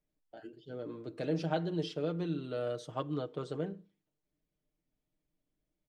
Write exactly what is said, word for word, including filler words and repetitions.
انت شباب ما بتكلمش حد من الشباب ال- صحابنا بتوع زمان؟